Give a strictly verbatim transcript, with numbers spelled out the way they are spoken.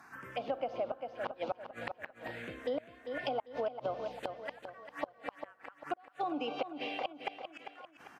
es lo que se va, que se va, lleva. El acuerdo. Profundizar.